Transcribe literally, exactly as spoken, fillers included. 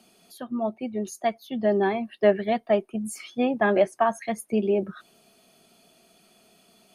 surmontée d'une statue de nymphe devrait être édifiée dans l'espace resté libre.